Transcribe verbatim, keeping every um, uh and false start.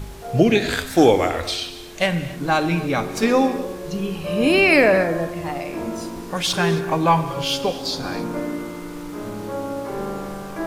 Moedig voorwaarts. En La Linia Til, die heerlijkheid, waarschijnlijk al lang gestopt zijn.